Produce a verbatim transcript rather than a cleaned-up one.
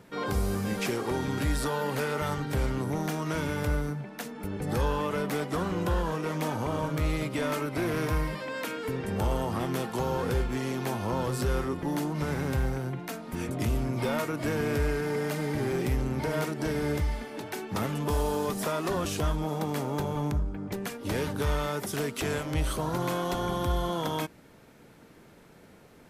اونی که عمری ظاهراً پنهونه داره به دنبال ماها میگرده، ما همه غائبیم و حاضر اونه. این درده این درده، من با تلاشم و یه قطره که میخوام